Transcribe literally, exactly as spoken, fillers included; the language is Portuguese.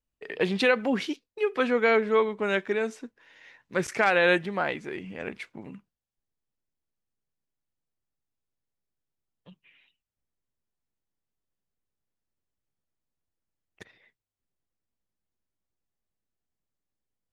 A gente era burrinho pra jogar o jogo quando era criança. Mas, cara, era demais aí. Era tipo.